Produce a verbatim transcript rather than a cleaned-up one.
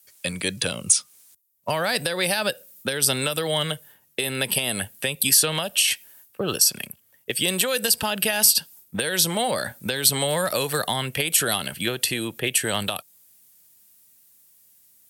and good tones. All right, there we have it. There's another one in the can. Thank you so much for listening. If you enjoyed this podcast, there's more. There's more over on Patreon. If you go to patreon dot com